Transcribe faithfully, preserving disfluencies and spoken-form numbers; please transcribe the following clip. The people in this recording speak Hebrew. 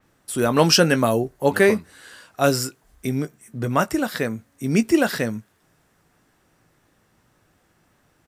מסוים, לא משנה מהו, אוקיי? נכון. אז במה תילחם? עם מי תילחם?